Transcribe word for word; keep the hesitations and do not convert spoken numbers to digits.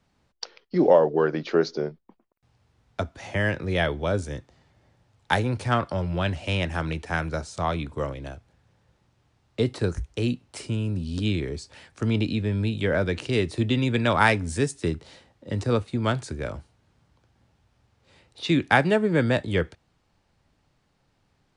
You are worthy, Tristan. Apparently I wasn't. I can count on one hand how many times I saw you growing up. It took eighteen years for me to even meet your other kids who didn't even know I existed until a few months ago. Shoot, I've never even met your